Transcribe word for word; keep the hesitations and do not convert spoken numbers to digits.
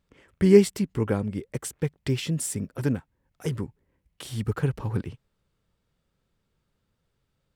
ꯄꯤ. H. ꯗꯤ. ꯄ꯭ꯔꯣꯒ꯭ꯔꯥꯝꯒꯤ ꯑꯦꯛꯁꯄꯦꯛꯇꯦꯁꯟꯁꯤꯡ ꯑꯗꯨꯅ ꯑꯩꯕꯨ ꯀꯤꯕ ꯈꯔ ꯐꯥꯎꯍꯜꯂꯤ ꯫